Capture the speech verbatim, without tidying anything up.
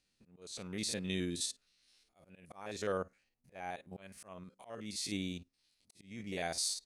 was some recent news of an advisor that went from R B C to U B S